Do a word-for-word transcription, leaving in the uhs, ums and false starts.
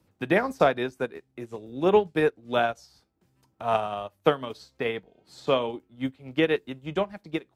The downside is that it is a little bit less uh, thermostable. So you can get it, you don't have to get it